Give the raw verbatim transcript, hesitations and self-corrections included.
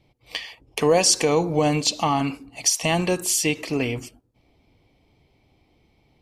Carrasco went on extended sick leave.